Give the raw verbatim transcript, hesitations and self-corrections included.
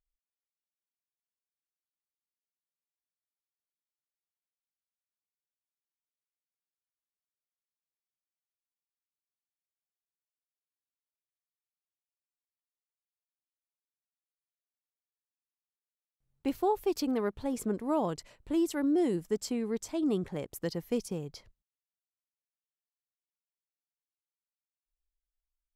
Before fitting the replacement rod, please remove the two retaining clips that are fitted.